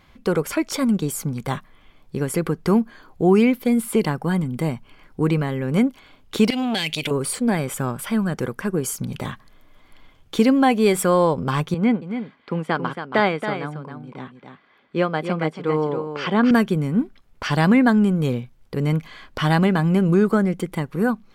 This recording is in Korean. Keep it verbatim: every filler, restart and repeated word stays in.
도록 설치하는 게 있습니다. 이것을 보통 오일 펜스라고 하는데 우리말로는 기름막이로 순화해서 사용하도록 하고 있습니다. 기름막이에서 막이는 동사 막다에서 나온 겁니다. 이와 마찬가지로 바람막이는 바람을 막는 일 또는 바람을 막는 물건을 뜻하고요.